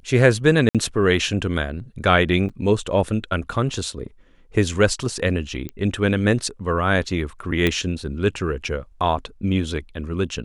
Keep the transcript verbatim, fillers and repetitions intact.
She has been an inspiration to man, guiding, most often unconsciously, his restless energy into an immense variety of creations in literature, art, music, and religion.